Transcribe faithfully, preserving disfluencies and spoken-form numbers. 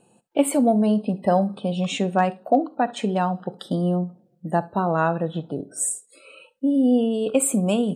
Esse é o momento, então, que a gente vai compartilhar um pouquinho da Palavra de Deus. E esse mês